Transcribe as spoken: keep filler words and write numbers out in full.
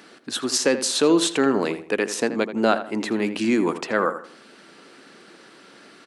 This was said so sternly that it sent McNutt into an ague of terror.